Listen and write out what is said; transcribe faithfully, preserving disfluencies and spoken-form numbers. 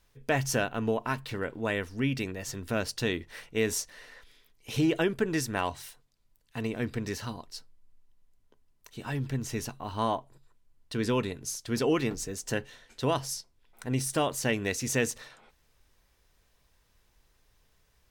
better and more accurate way of reading this in verse two is, he opened his mouth and he opened his heart. He opens his heart to his audience, to his audiences, to, to us. And he starts saying this. He says,